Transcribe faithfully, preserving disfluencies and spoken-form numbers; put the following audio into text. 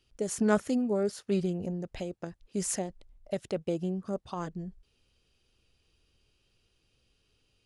"There's nothing worth reading in the paper," he said, after begging her pardon.